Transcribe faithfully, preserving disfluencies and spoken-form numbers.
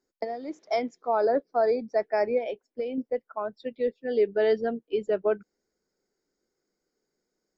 Analyst and scholar Fareed Zakaria explains that constitutional liberalism is about